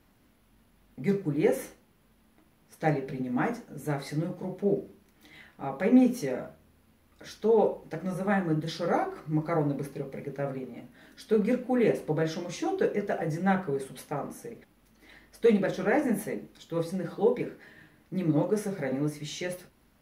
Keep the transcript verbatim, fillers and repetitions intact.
Геркулес стали принимать за овсяную крупу. Поймите, что так называемый доширак, макароны быстрого приготовления, что геркулес, по большому счету, это одинаковые субстанции. С той небольшой разницей, что в овсяных хлопьях немного сохранилось веществ.